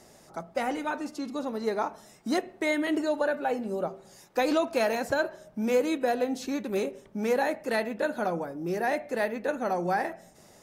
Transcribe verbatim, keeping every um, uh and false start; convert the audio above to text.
पहली बात इस चीज को समझिएगा, ये पेमेंट के ऊपर अप्लाई नहीं हो रहा। कई लोग कह रहे हैं सर मेरी बैलेंस शीट में मेरा एक क्रेडिटर खड़ा हुआ है, मेरा एक क्रेडिटर खड़ा हुआ है